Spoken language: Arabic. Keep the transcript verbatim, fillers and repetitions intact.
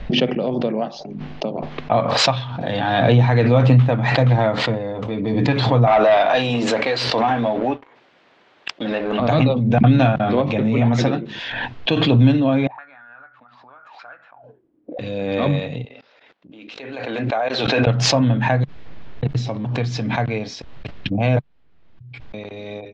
بشكل افضل واحسن طبعا. اه صح، يعني اي حاجه دلوقتي انت محتاجها في ب- ب- بتدخل على اي ذكاء اصطناعي موجود من اللي اه متاحين ده قدامنا بيوفر مجانيه كل حاجه مثلا، دي. تطلب منه اي حاجه يعملها لك في نفس الوقت في ساعتها. اه آه، بيكتب لك اللي انت عايزه، تقدر تصمم حاجه يصمم، ترسم حاجه يرسمها لك.